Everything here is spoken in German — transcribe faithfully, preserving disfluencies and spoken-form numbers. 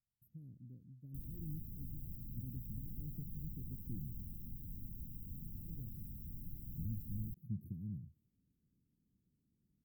Klar, waren beide nicht verliebt, aber das war auch der Frankfurter Film. Also, eins war ein bisschen kleiner.